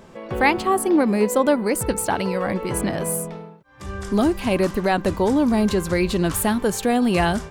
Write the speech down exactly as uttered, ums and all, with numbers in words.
Franchising removes all the risk of starting your own business. Located throughout the Gawler Ranges region of South Australia,